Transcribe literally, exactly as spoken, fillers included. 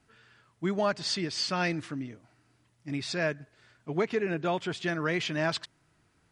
We want to see a sign from you. And he said, a wicked and adulterous generation asks